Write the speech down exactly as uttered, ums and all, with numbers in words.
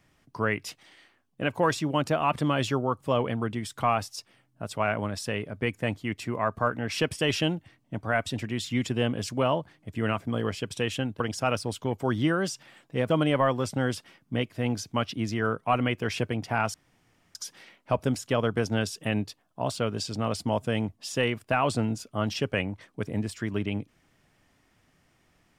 Great. And of course, you want to optimize your workflow and reduce costs. That's why I want to say a big thank you to our partner, ShipStation, and perhaps introduce you to them as well. If you are not familiar with ShipStation, supporting Side Hustle School for years, they have so many of our listeners make things much easier, automate their shipping tasks, help them scale their business, and also, this is not a small thing, save thousands on shipping with industry-leading